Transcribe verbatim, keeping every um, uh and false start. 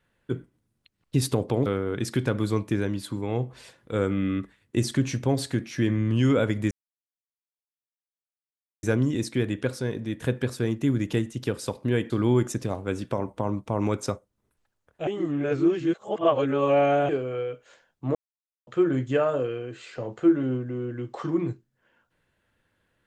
Euh, Qu'est-ce que t'en penses? Euh, est-ce que tu as besoin de tes amis souvent? Euh, Est-ce que tu penses que tu es mieux avec des amis? Est-ce qu'il y a des perso- des traits de personnalité ou des qualités qui ressortent mieux avec solo, et cetera. Vas-y, parle, parle, parle-moi de ça. Ah oui, Nazo, je vais prendre par le, euh, moi, un peu le gars, euh, je suis un peu le, le, le clown.